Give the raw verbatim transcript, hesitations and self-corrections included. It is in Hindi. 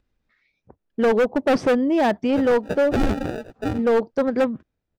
लोगों को पसंद नहीं आती है। लोग तो लोग तो मतलब